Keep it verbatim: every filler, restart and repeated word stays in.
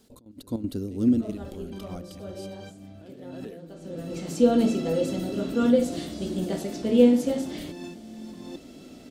Welcome to the Illuminated Mind Podcast. De otras organizaciones y tal vez en otros roles, distintas experiencias.